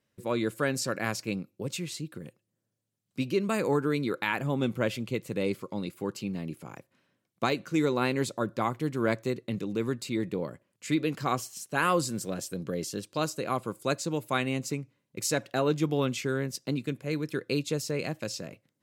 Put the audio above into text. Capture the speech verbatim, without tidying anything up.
If all your friends start asking, what's your secret? Begin by ordering your at-home impression kit today for only fourteen ninety-five. Byte Clear aligners are doctor-directed and delivered to your door. Treatment costs thousands less than braces, plus they offer flexible financing, accept eligible insurance, and you can pay with your H S A F S A.